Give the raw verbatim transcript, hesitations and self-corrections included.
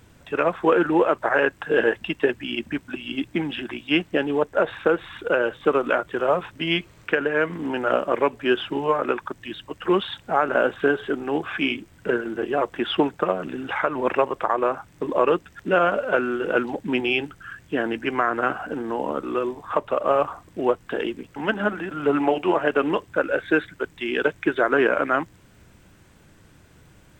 الاعتراف وله أبعاد كتابية بيبلية إنجيلية، يعني وتأسس سر الاعتراف بكلام من الرب يسوع للقديس بطرس على أساس أنه في يعطي سلطة للحل والربط على الأرض للمؤمنين، يعني بمعنى أنه الخطأ والتائبين. ومن هالموضوع هذا النقطة الأساس اللي بدي أركز عليها أنا